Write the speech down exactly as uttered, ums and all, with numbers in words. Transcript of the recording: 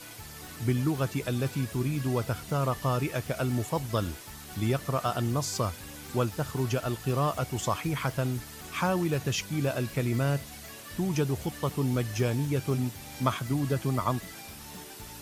باللغة التي تريد وتختار قارئك المفضل ليقرأ النص ولتخرج القراءة صحيحة. حاول تشكيل الكلمات. توجد خطة مجانية محدودة عن